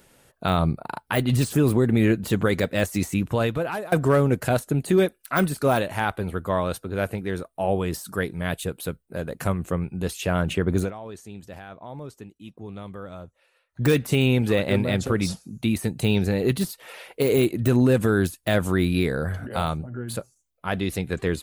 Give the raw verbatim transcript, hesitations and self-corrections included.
Um, I, it just feels weird to me to, to break up S E C play, but I, I've grown accustomed to it. I'm just glad it happens regardless, because I think there's always great matchups of, uh, that come from this challenge here, because it always seems to have almost an equal number of good teams and, and, and pretty decent teams. And it just, it, it delivers every year. Yeah, um, agreed. So I do think that there's